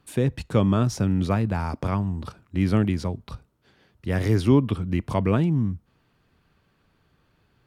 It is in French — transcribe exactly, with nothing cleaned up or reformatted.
fait puis comment ça nous aide à apprendre les uns des autres, puis à résoudre des problèmes